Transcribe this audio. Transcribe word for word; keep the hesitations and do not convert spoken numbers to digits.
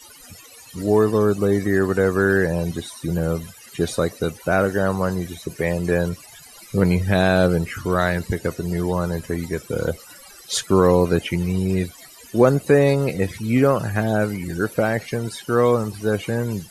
warlord lady or whatever, and just, you know, just like the battleground one, you just abandon when you have and try and pick up a new one until you get the scroll that you need. One thing, if you don't have your faction scroll in possession,